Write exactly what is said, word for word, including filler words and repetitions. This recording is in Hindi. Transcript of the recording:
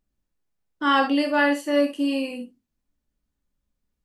हाँ, अगली बार से कि